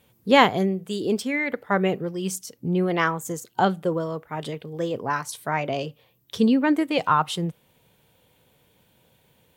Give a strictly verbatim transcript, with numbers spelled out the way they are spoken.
Yeah, and the Interior Department released new analysis of the Willow Project late last Friday. Can you run through the options?